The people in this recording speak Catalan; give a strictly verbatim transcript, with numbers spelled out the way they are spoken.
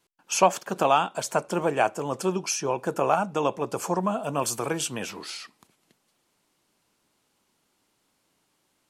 Softcatalà ha estat treballat en la traducció al català de la plataforma en els darrers mesos.